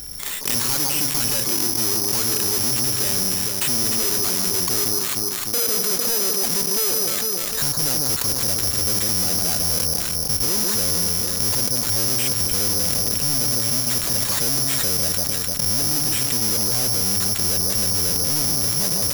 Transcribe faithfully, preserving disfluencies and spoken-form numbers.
And how did she find out it would be recorded and released again two years later by another group? It was recorded at the book. How come I prefer to have a convention like that? Bronzo was an Irish girl in the future to the same show that many of the studio albums went in the way.